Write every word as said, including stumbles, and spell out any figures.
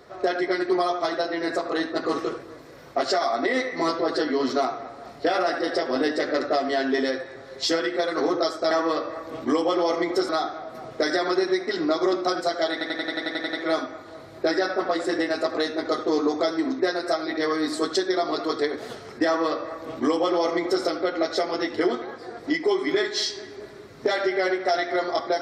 त्या ठिकाणी तुम्हाला फायदा देण्याचा प्रयत्न करतोय। अशा अनेक महत्वाच्या योजना या राज्याच्या भल्याच्या करता आम्ही आणलेल्या आहेत। शहरीकरण होत असताना व ग्लोबल वॉर्मिंगच ना त्याच्यामध्ये देखील नगरोत्थानचा कार्यक्रम त्याच्यातनं पैसे देण्याचा प्रयत्न करतो। लोकांनी उद्यानं चांगली ठेवावी, स्वच्छतेला महत्व ठेव द्यावं, ग्लोबल वॉर्मिंगचं संकट लक्षामध्ये घेऊन इको विलेज त्या ठिकाणी कार्यक्रम आपल्या